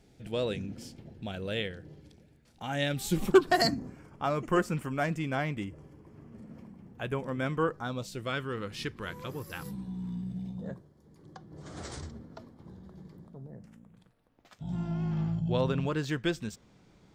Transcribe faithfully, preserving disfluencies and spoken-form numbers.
dwellings, my lair. I am Superman. I'm a person from nineteen ninety. I don't remember. I'm a survivor of a shipwreck. How about that one? Yeah. Oh man. Well then, what is your business?